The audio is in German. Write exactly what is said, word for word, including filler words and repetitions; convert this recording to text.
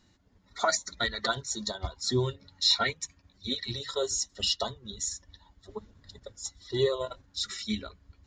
Fast eine ganze Generation scheint jegliches Verständnis von Privatsphäre zu fehlen.